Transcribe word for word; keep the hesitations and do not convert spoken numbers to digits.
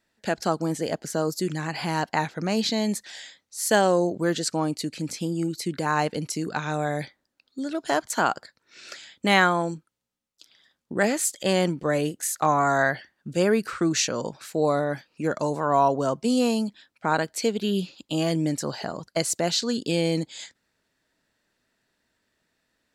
Pep Talk Wednesday episodes do not have affirmations, so we're just going to continue to dive into our little pep talk. Now, rest and breaks are very crucial for your overall well-being, productivity, and mental health, especially in